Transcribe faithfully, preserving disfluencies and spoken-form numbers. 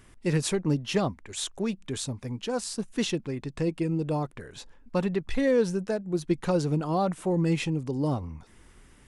It had certainly jumped or squeaked or something just sufficiently to take in the doctors, but it appears that that was because of an odd formation of the lung.